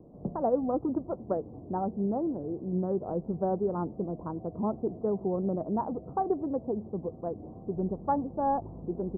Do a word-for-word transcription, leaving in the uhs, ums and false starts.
Hello, welcome to Bookbreak. Now, as you know me, you know that I have proverbial ants in my pants. I can't sit still for one minute, and that has kind of been the case for Bookbreak. We've been to Frankfurt, we've been to